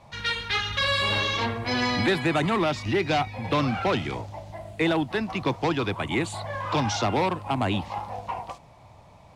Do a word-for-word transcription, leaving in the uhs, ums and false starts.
Desde Bañolas llega Don Pollo, el auténtico pollo de Pallés con sabor a maíz.